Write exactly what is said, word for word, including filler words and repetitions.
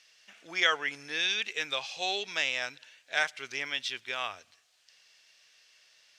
we are renewed in the whole man after the image of God.